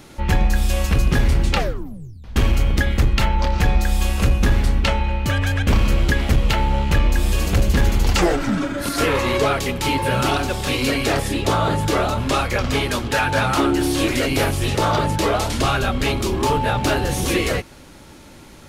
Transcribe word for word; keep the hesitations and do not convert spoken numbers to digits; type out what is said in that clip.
Rockin' guitar on the beat, I see ons, bro. Maga minum dada on the street, I see ons, bro. Malaming guru na malasik.